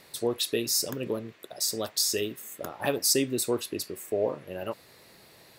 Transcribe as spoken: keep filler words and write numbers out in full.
workspace. I'm going to go ahead and select save. Uh, I haven't saved this workspace before, and I don't